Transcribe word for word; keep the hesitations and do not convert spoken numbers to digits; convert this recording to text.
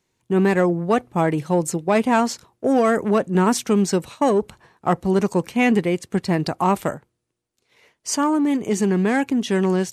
No matter what party holds the White House or what nostrums of hope our political candidates pretend to offer. Solomon is an American journalist